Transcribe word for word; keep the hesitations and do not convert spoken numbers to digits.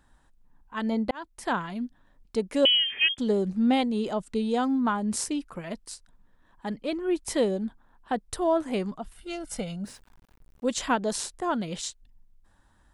And in that time, the girl learned many of the young man's secrets, and in return had told him a few things which had astonished